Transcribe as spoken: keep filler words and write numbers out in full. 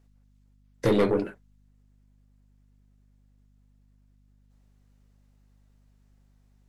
Telebuena.